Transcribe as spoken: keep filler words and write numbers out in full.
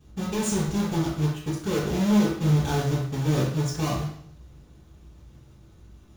This did that which was good, and knew it when as if the Lord was God.